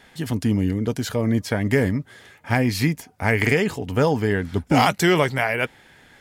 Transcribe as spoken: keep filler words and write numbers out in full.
van tien miljoen. Dat is gewoon niet zijn game. Hij ziet, hij regelt wel weer de pool. Ja, tuurlijk. Nee, dat...